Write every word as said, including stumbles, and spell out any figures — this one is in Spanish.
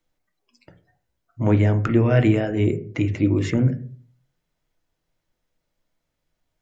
Muy amplio área de distribución.